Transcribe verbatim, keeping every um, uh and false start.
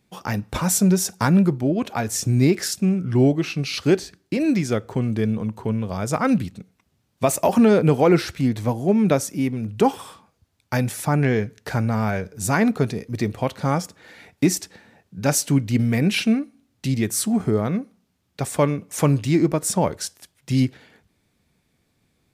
ein passendes Angebot als nächsten logischen Schritt in dieser Kundinnen- und Kundenreise anbieten. Was auch eine, eine Rolle spielt, warum das eben doch ein Funnel-Kanal sein könnte mit dem Podcast, ist, dass du die Menschen, die dir zuhören, davon von dir überzeugst. Die